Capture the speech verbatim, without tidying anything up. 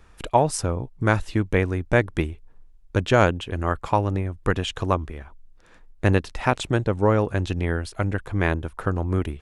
Also Matthew Bailey Begbie, a judge in our colony of British Columbia, and a detachment of Royal Engineers under command of Colonel Moody.